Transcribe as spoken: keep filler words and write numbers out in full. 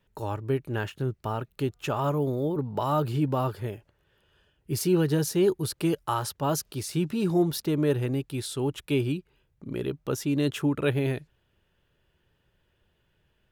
Corbett national park के चारों ओर बाघ ही बाघ हैं, इसी वजह से उसके आस पास किसी भी होमस्टे में रहने की सोच के ही मेरे पसीने छूट रहे हैं।